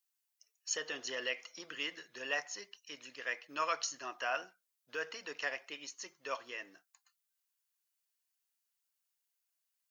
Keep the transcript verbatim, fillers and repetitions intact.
C'est un dialecte hybride de l'attique et du grec nord-occidental, doté de caractéristiques doriennes.